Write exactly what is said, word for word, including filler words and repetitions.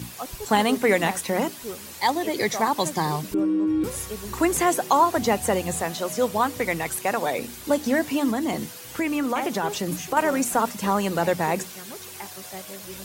Planning for your next trip? Elevate your travel style. Quince has all the jet-setting essentials you'll want for your next getaway, like European linen, premium luggage options, buttery soft Italian leather bags,